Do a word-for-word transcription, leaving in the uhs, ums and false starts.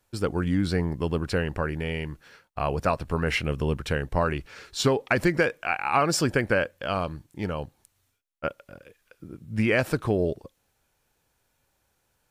that were using the Libertarian Party name uh, without the permission of the Libertarian Party. So I think that, I honestly think that, um, you know, uh, the ethical